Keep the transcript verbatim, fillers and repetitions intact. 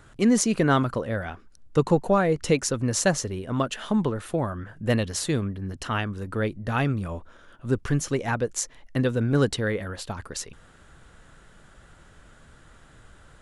In this economical era, the kokwai takes of necessity a much humbler form than it assumed in the time of the great daimyo, of the princely abbots, and of the military aristocracy.